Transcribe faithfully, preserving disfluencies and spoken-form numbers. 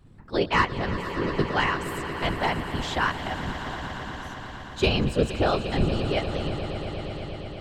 at him through the glass, and then he shot him. James was killed immediately.